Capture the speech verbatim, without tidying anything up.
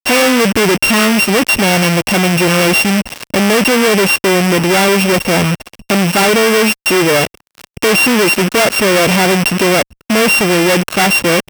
Corn would be the town's rich man in the coming generation, and Major Witherspoon would rise with him, and Vida was Juliet, though she was regretful at having to give up most of her Red Cross work.